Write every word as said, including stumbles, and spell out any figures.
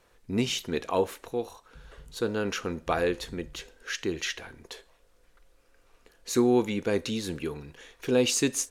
nicht mit Aufbruch, sondern schon bald mit Stillstand. So wie bei diesem Jungen. Vielleicht sitzt